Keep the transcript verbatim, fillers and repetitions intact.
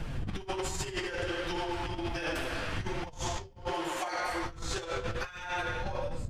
Don't say that you don't know them. You must go and fight for yourself and others.